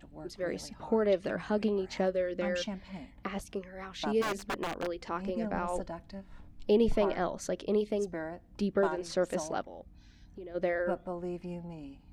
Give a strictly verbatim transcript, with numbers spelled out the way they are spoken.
It's very really supportive. They're hugging each other. They're asking her how she is, but not really talking about anything heart, else, like anything spirit, deeper body, than surface soul. level. You know, they're but believe you me,